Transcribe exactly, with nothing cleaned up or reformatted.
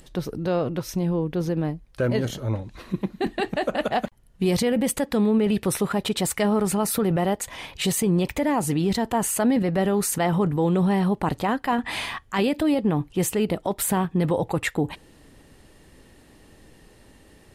do, do, do sněhu, do zimy. Téměř ano. Věřili byste tomu, milí posluchači Českého rozhlasu Liberec, že si některá zvířata sami vyberou svého dvounohého parťáka? A je to jedno, jestli jde o psa nebo o kočku.